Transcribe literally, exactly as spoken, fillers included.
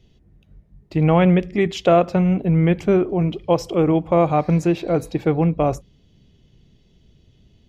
Die neuen Mitgliedstaaten in Mittel- und Osteuropa haben sich als die verwundbarsten